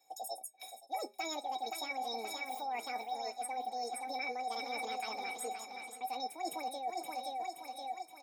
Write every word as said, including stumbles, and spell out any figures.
The only dynamic here that could be challenging for Calvin Ridley is going to be the amount of money that Atlanta's going to have tied up in wide receivers. Right, so I mean, twenty twenty-two, twenty twenty-two, twenty twenty-two.